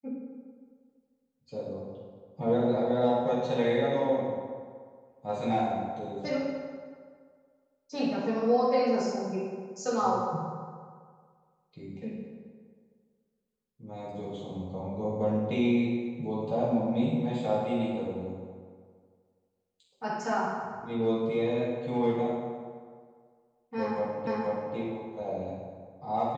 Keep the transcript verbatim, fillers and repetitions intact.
चलो, अगर अगर आपको अच्छा लगेगा तो हंसना है तेज। फिर ठीक है, फिर मैं बहुत तेज हंसूंगी। सुनाओ। ठीक है, मैं जोक सुनाता हूँ। तो बंटी बोलता है, मम्मी मैं शादी नहीं करूंगा। अच्छा। मम्मी बोलती है, क्यों बेटा? तो हाँ बंटी हाँ। बंटी बोलता है, आप